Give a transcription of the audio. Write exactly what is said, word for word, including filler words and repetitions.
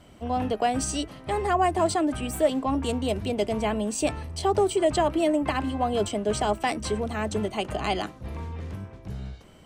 灯光的关系，让他外套上的橘色荧光点点变得更加明显。超逗趣的照片令大批网友全都笑翻，直呼他真的太可爱啦。